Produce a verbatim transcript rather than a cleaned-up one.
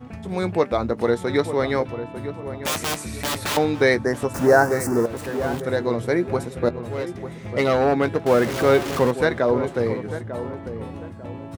es muy importante, por eso yo sueño, por eso yo sueño de, de esos viajes y lugares que me gustaría conocer, y pues espero pues, en algún momento poder conocer cada uno de ellos.